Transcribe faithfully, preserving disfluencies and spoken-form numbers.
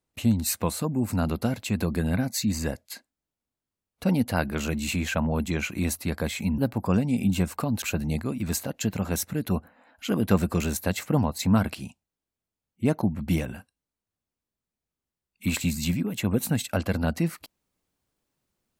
Pięć sposobów na dotarcie do generacji Z. To nie tak, że dzisiejsza młodzież jest jakaś inna. Pokolenie idzie w kąt przed niego i wystarczy trochę sprytu, żeby to wykorzystać w promocji marki. Jakub Biel. Jeśli zdziwiła Cię obecność alternatywki,